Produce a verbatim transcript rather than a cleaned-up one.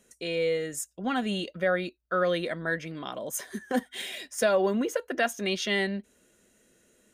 is one of the very early emerging models. So when we set the destination,